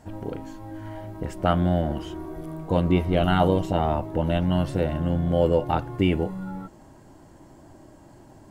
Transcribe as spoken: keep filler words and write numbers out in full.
pues estamos condicionados a ponernos en un modo activo